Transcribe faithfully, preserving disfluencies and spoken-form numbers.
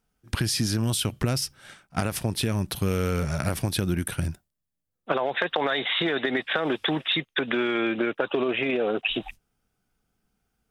précisément sur place à la frontière entre à la frontière de l'Ukraine? Alors en fait, on a ici des médecins de tout type de, de pathologies euh, qui